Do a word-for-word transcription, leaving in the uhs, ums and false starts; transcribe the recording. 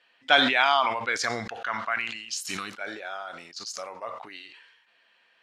italiano, vabbè siamo un po' campanilisti noi italiani su sta roba qui.